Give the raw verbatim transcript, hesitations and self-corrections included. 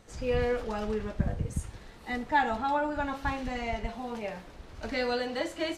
here while we repair this. And Caro, how are we going to find the, the hole here? Okay, well in this case